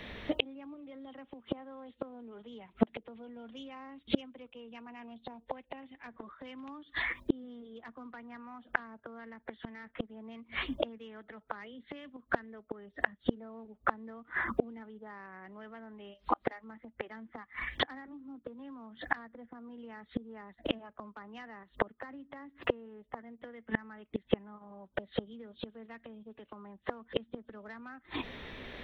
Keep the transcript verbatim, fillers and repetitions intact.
El Día Mundial del Refugiado es todos los días, porque todos los días, siempre que llaman a nuestras puertas, acogemos y acompañamos a todas las personas que vienen eh, de otros países buscando pues asilo, buscando una vida nueva donde encontrar más esperanza. Ahora mismo tenemos a tres familias sirias eh, acompañadas por Cáritas, que está dentro del programa de cristianos perseguidos. Y es verdad que desde que comenzó este programa